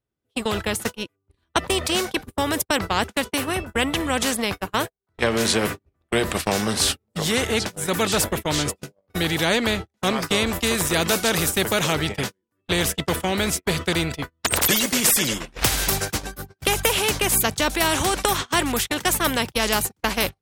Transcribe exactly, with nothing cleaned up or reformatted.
ही गोल कर सकी। अपनी टीम की परफॉर्मेंस पर बात करते हुए ब्रेंडन रॉजर्स ने कहा, ये एक जबरदस्त परफॉर्मेंस थी। मेरी राय में हम गेम के ज्यादातर हिस्से पर हावी थे। प्लेयर्स की परफॉर्मेंस बेहतरीन थी। बीबीसी कहते हैं कि सच्चा प्यार हो तो हर मुश्किल का सामना किया जा सकता है।